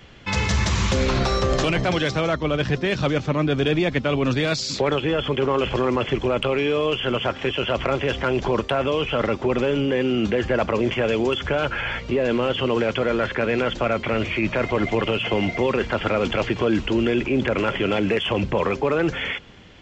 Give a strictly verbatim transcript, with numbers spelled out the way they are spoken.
Conectamos ya hasta ahora con la D G T. Javier Fernández de Heredia, ¿qué tal? Buenos días. Buenos días. Continúan los problemas circulatorios. Los accesos a Francia están cortados, recuerden, en, desde la provincia de Huesca, y además son obligatorias las cadenas para transitar por el puerto de Somport. Está cerrado el tráfico el túnel internacional de Somport. Recuerden